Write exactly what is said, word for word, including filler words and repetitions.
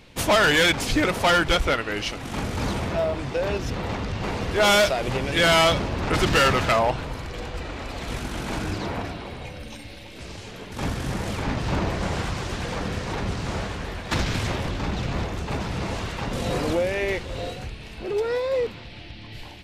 Fire, you had, you had a fire death animation. Um, there's... Yeah, there's yeah, there's a Baron of Hell. Run away! Run away!